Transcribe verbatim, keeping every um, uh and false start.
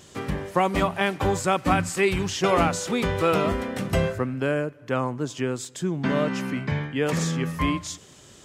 From your ankles up, I'd say you sure are sweet, but from there down, there's just too much feet. Yes, your feet's